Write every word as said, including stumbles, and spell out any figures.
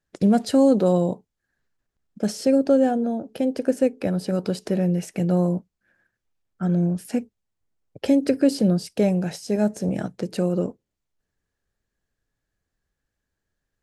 今ちょうど、私仕事であの、建築設計の仕事してるんですけど、あの、せ、建築士の試験がしちがつにあってちょうど。